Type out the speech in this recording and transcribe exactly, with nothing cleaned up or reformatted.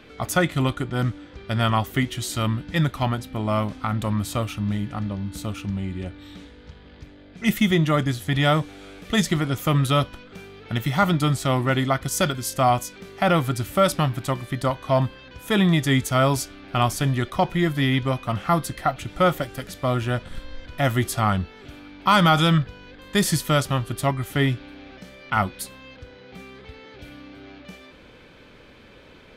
I'll take a look at them and then I'll feature some in the comments below and on the social media and on social media. If you've enjoyed this video, please give it a thumbs up, and if you haven't done so already, like I said at the start, head over to first man photography dot com, fill in your details, and I'll send you a copy of the ebook on how to capture perfect exposure every time. I'm Adam, this is First Man Photography, out.